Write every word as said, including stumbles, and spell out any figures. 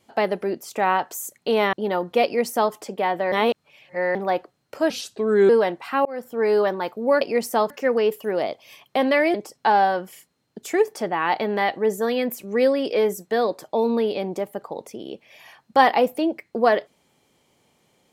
by the bootstraps and, you know, get yourself together and like push through and power through and like work yourself your way through it. And there is of truth to that, in that resilience really is built only in difficulty. But I think what